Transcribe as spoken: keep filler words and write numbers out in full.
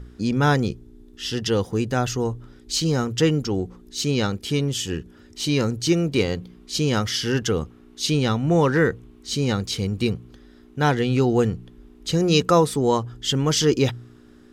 伊玛尼，使者回答说，信仰真主，信仰天使，信仰经典，信仰使者，信仰末日，信仰前定。那人又问，请你告诉我什么是耶？